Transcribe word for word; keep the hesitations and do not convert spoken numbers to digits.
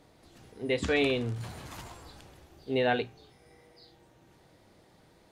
de Swain Nidali.